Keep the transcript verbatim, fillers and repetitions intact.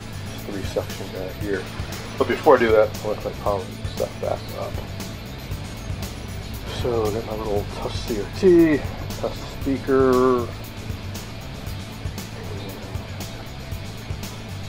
the resuction uh, here. But before I do that, I want to clean palm stuff back up. So I got my little touch C R T, touch speaker.